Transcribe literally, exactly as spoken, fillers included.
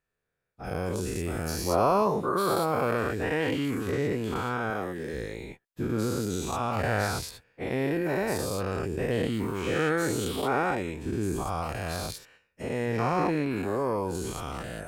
I'll be well, Friday, to the podcast, and Sunday, why to the podcast, and I'll